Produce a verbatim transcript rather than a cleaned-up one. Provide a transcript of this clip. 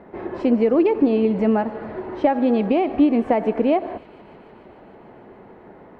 Шиндеру ятне Ильдимар. Шавьенебе пирин садикре